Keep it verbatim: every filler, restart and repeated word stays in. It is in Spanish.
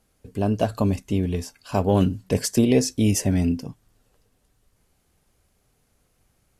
Plantas comestibles, jabón, textiles y cemento.